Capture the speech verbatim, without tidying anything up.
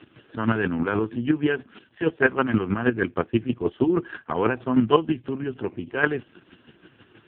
Zona de nublados y lluvias se observan en los mares del Pacífico Sur. Ahora son dos disturbios tropicales.